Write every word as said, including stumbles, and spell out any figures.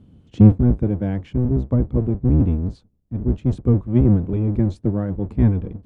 The chief method of action was by public meetings, at which he spoke vehemently against the rival candidate.